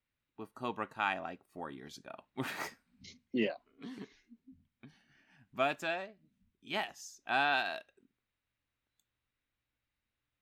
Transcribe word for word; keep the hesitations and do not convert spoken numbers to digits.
with Cobra Kai like four years ago. Yeah. But, uh, yes. Uh,